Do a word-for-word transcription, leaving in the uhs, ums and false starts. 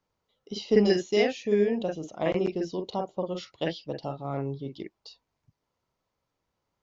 Ich finde es sehr schön, dass es einige so tapfere Sprechveteranen hier gibt.